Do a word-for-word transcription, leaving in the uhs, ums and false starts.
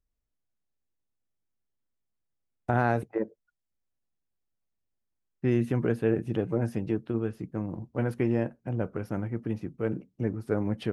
Ah, sí, sí, siempre sé, si le pones en YouTube así como, bueno, es que ya a la personaje principal le gusta mucho